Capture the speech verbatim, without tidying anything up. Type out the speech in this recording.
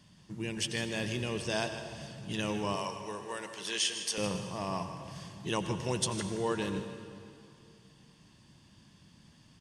We understand that. He knows that. You know, uh, we're, we're in a position to, uh, you know, put points on the board and